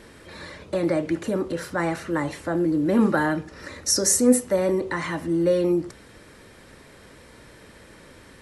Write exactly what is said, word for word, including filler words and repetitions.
and I became a Firefly family member. So since then, I have learned